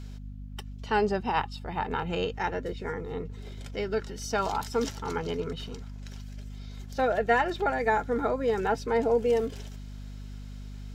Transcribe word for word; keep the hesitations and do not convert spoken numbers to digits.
tons of hats for Hat Not Hate out of this yarn, and they looked so awesome on my knitting machine. So that is what I got from Hobium. That's my Hobium